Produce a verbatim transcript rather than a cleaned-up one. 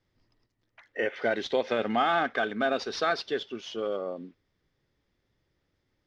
Ευχαριστώ θερμά. Καλημέρα σε εσάς και στους